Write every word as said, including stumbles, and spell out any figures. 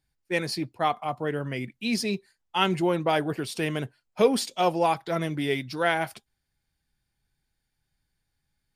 Fantasy Prop Operator Made Easy. I'm joined by Richard Stayman, host of Locked On N B A Draft.